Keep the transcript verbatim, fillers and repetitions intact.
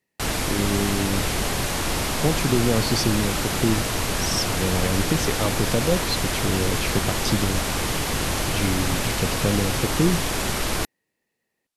Et quand tu deviens associé d'une entreprise, c'est, en réalité, c'est un peu ta boîte, puisque tu, tu fais partie de, du, du capital de l'entreprise.